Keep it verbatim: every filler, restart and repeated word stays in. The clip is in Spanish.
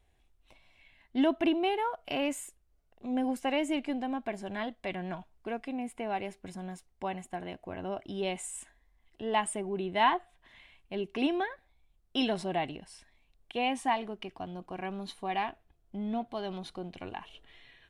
Lo primero es, me gustaría decir que un tema personal, pero no. Creo que en este varias personas pueden estar de acuerdo y es la seguridad, el clima y los horarios, que es algo que cuando corremos fuera no podemos controlar.